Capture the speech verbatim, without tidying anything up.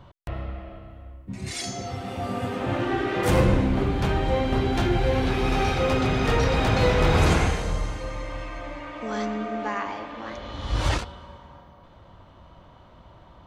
One by one.